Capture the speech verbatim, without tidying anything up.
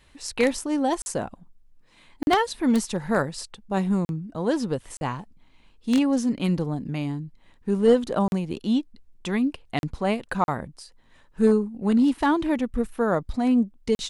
scarcely less so. And as for Mister Hurst, by whom Elizabeth sat, he was an indolent man, who lived only to eat, drink, and play at cards, who, when he found her to prefer a plain dish